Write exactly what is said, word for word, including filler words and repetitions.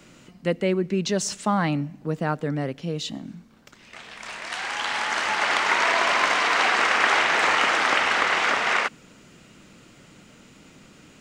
that they would be just fine without their medication.